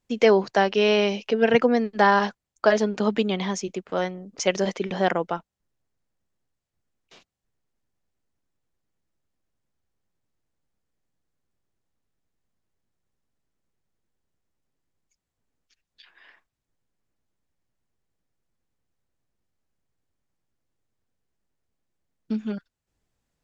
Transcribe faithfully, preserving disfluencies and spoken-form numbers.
Si te gusta, ¿qué, qué me recomendás? ¿Cuáles son tus opiniones así, tipo, en ciertos estilos de ropa? Ujú.